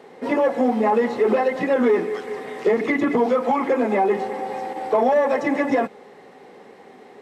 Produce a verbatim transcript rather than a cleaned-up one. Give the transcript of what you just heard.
Kino kum nyalej ebale kina luel en kitu toga gul kana nyalej ka wo ga chin ka dial